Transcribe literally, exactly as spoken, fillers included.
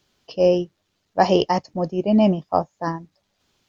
کی و هیئت مدیره نمی خواستند